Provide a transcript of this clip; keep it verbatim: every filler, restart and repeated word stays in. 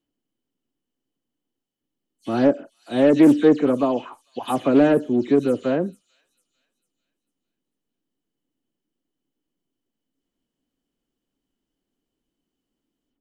فهي هي دي الفكرة بقى، وح- وحفلات وكده، فاهم.